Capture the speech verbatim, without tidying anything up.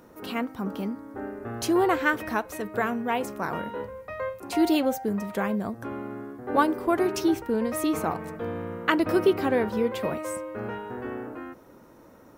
canned pumpkin, two and a half cups of brown rice flour, two tablespoons of dry milk, one quarter teaspoon of sea salt, and a cookie cutter of your choice.